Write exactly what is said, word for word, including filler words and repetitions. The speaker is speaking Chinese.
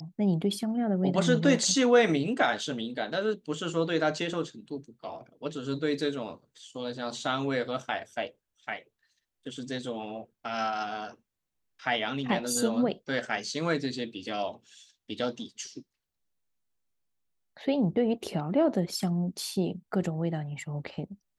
那你对香料的味我不是对道敏感？气味敏感是敏感，但是不是说对它接受程度不高，我只是对这种说的像膻味和海海海，就是这种啊、呃海洋里面海的这种鲜味。对海腥味这些比较比较抵触。所以你对于调料的香气各种味道你是 OK 的。